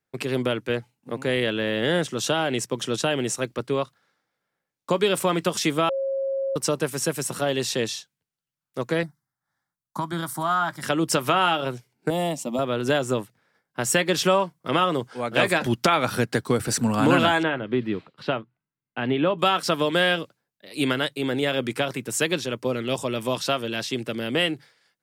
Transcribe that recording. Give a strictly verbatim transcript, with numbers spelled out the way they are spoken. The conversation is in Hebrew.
מכירים בעל פה, אוקיי, על שלושה, אני אספוג שלושה, אם אני אשחק פתוח. קובי רפואה מתוך שבעה, תוצאות אפס אפס אחרי לשש. אוקיי? קובי רפואה, כחלוץ עבר, אה, סבבה, זה עזוב. הסגל שלו, אמרנו, הוא אגב רגע, פוטר אחרי תיקו אפס מול רעננה. מול רעננה, בדיוק. עכשיו, אני לא בא עכשיו ואומר, אם אני, אם אני הרי ביקרתי את הסגל של הפועל, אני לא יכול לבוא עכשיו ולהאשים את המאמן,